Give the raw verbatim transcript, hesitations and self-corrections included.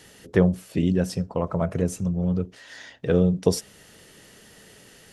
ter um filho, assim, colocar uma criança no mundo. Eu tô